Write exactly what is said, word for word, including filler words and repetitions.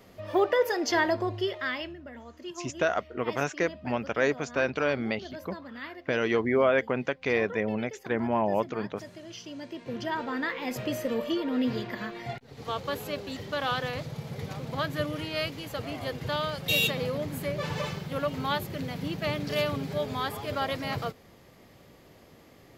Hotel संचालकों की आय में बढ़ोतरी Sí होगी está, lo que pasa es ऐसे que में Monterrey पर्वतीय pues está dentro de पहाड़ों को México, व्यवस्था बनाए pero रखेंगे। yo vivo de cuenta que de un खबरों के extremo a संवाददाता से otro, बात entonces करते हुए श्रीमती पूजा अवाना एसपी सिरोही इन्होंने ये कहा। वापस से पीक पर आ रहा है, तो बहुत ज़रूरी है कि सभी जनता के सहयोग से जो लोग मास्क नहीं पहन रहे उनको मास्क के बारे में अब